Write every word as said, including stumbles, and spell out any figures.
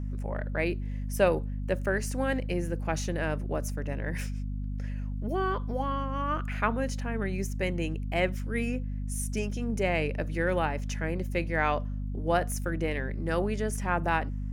for it, right? So the first one is the question of what's for dinner. Wah, wah. How much time are you spending every stinking day of your life trying to figure out what's for dinner? No, we just had that